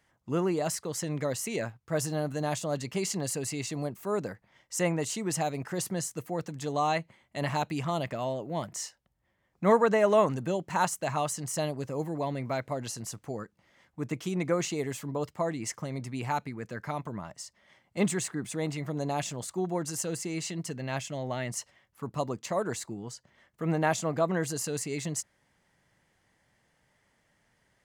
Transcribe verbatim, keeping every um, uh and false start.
Lily Eskelsen Garcia, president of the National Education Association, went further, saying that she was having Christmas, the fourth of July, and a happy Hanukkah all at once. Nor were they alone. The bill passed the House and Senate with overwhelming bipartisan support, with the key negotiators from both parties claiming to be happy with their compromise. Interest groups ranging from the National School Boards Association to the National Alliance for Public Charter Schools, from the National Governors Association